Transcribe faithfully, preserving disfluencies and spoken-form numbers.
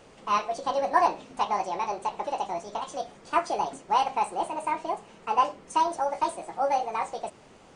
Uh, which you can do with modern technology or modern te computer technology. You can actually calculate where the person is in the sound field and then change all the faces of all the, the loudspeakers.